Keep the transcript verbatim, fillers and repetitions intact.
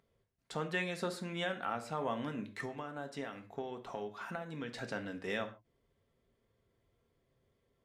전쟁에서 승리한 아사 왕은 교만하지 않고 더욱 하나님을 찾았는데요.